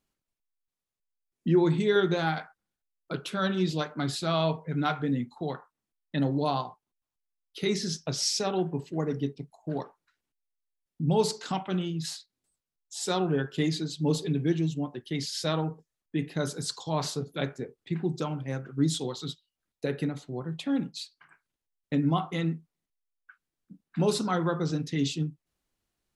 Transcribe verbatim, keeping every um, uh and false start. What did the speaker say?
you will hear that attorneys like myself have not been in court in a while. Cases are settled before they get to court. Most companies settle their cases. Most individuals want the case settled because it's cost effective. People don't have the resources that can afford attorneys. And, my, and most of my representation